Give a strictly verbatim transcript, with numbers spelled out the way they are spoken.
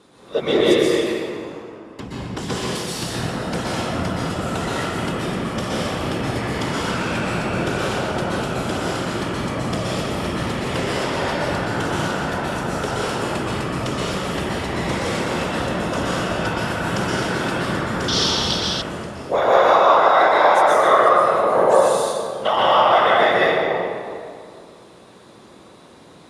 The music.